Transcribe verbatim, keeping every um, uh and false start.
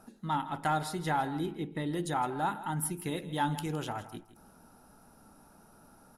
ma ha tarsi gialli e pelle gialla anziché bianchi rosati.